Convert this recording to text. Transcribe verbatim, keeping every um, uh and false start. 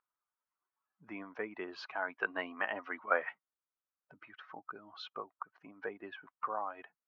The invaders carried the name everywhere. The beautiful girl spoke of the invaders with pride.